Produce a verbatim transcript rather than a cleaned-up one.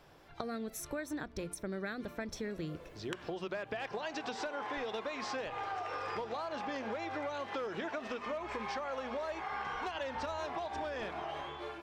along with scores and updates from around the Frontier League. Zier pulls the bat back, lines it to center field, a base hit. Milan is being waved around third. Here comes the throw from Charlie White. Not in time, Bolts win.